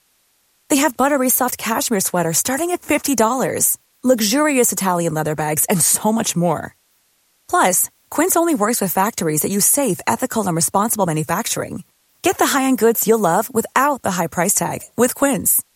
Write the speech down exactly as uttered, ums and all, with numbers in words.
They have buttery soft cashmere sweaters starting at fifty dollars, luxurious Italian leather bags, and so much more. Plus, Quince only works with factories that use safe, ethical, and responsible manufacturing. Get the high-end goods you'll love without the high price tag with Quince.